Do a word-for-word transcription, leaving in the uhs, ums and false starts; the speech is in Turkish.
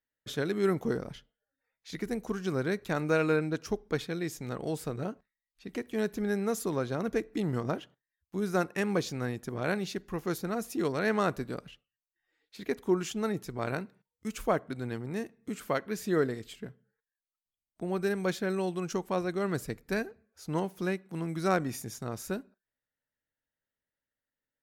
başarılı bir ürün koyuyorlar. Şirketin kurucuları kendi aralarında çok başarılı isimler olsa da şirket yönetiminin nasıl olacağını pek bilmiyorlar. Bu yüzden en başından itibaren işi profesyonel C E O'lara emanet ediyorlar. Şirket kuruluşundan itibaren üç farklı dönemini üç farklı C E O ile geçiriyor. Bu modelin başarılı olduğunu çok fazla görmesek de Snowflake bunun güzel bir istisnası.